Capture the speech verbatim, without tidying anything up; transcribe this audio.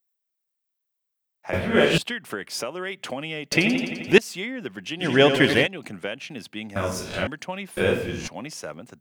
Have you registered for Accelerate twenty eighteen? This year, the Virginia Realtors Annual Convention is being held September twenty-fifth through the twenty-seventh at